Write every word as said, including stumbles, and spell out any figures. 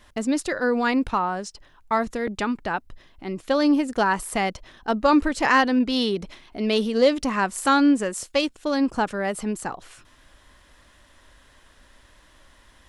As Mister Irvine paused, Arthur jumped up and, filling his glass, said, "A bumper to Adam Bede, and may he live to have sons as faithful and clever as himself."